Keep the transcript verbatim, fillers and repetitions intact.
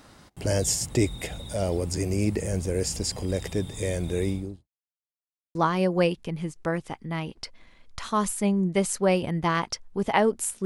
Plants take uh, what they need and the rest is collected and reused. Lie awake in his berth at night, tossing this way and that without sleep.